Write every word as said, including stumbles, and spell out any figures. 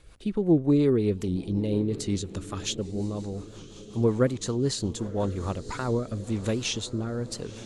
People were weary of the inanities of the fashionable novel, and were ready to listen to one who had a power of vivacious narrative.